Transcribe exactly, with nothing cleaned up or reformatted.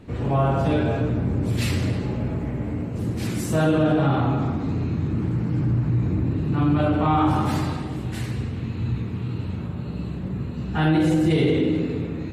वाचक सर्वनाम। नंबर पाँच अनिश्चित